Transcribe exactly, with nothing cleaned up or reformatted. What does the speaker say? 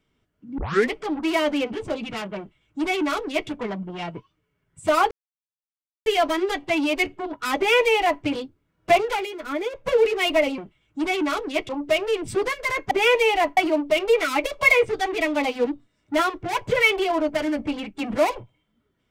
எடுக்க முடியாது என்று சொல்கிறார்கள். இதை நாம் ஏற்றுக்கொள்ள முடியாது. சாதிய வன்மத்தை எதிர்க்கும் அதே நேரத்தில் பெண்களின் அனைத்து உரிமைகளையும் இதை நாம் ஏற்றும் பெண்ணின் சுதந்திர அதே நேரத்தையும் பெண்ணின் அடிப்படை சுதந்திரங்களையும் நாம் போற்ற வேண்டிய ஒரு தருணத்தில் இருக்கின்றோம்.